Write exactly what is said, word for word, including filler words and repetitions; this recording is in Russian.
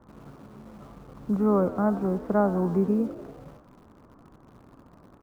джой а джой сразу убери